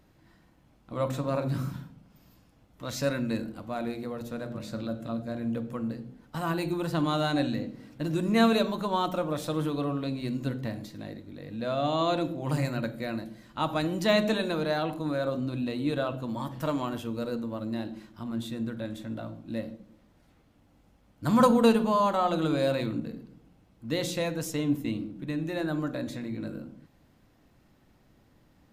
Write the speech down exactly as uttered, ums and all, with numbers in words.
അപ്പോൾ ഡോക്ടർ പറഞ്ഞു പ്രഷറുണ്ട്. അപ്പോൾ ആലോചിക്കുക, പഠിച്ചവരെ പ്രഷറിൽ എത്ര ആൾക്കാരുണ്ട് ഇപ്പോൾ ഉണ്ട്. അത് ആലോചിക്കുമ്പോൾ ഒരു സമാധാനമല്ലേ. എന്നിട്ട് ദുന്യാവിൽ നമുക്ക് മാത്രമേ പ്രഷറും ഷുഗറും ഉള്ളെങ്കിൽ എന്തൊരു ടെൻഷനായിരിക്കില്ലേ. എല്ലാവരും കൂളായി നടക്കുകയാണ്. ആ പഞ്ചായത്തിൽ തന്നെ ഒരാൾക്കും വേറെ ഒന്നുമില്ല, ഈ ഒരാൾക്ക് മാത്രമാണ് ഷുഗർ എന്ന് പറഞ്ഞാൽ ആ മനുഷ്യൻ എന്തൊരു ടെൻഷൻ ഉണ്ടാവും അല്ലേ. നമ്മുടെ കൂടെ ഒരുപാട് ആളുകൾ വേറെയുണ്ട്, ദേ ഷെയർ ദ സെയിം തിങ്. പിന്നെ എന്തിനാണ് നമ്മൾ ടെൻഷൻ അടിക്കുന്നത്?